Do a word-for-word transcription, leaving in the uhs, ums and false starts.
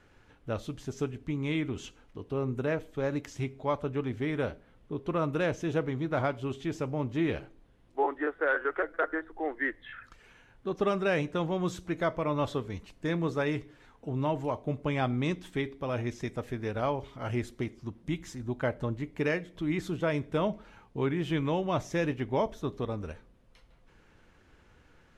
Da subseção de Pinheiros, doutor André Félix Ricota de Oliveira. Doutor André, seja bem-vindo à Rádio Justiça, bom dia. Bom dia, Sérgio, eu que agradeço o convite. Doutor André, então vamos explicar para o nosso ouvinte. Temos aí o novo acompanhamento feito pela Receita Federal a respeito do Pix e do cartão de crédito. Isso já então originou uma série de golpes, doutor André?